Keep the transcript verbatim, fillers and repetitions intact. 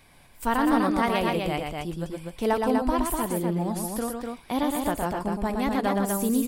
Faranno notare ai detective che la comparsa del mostro era stata accompagnata da un sinistro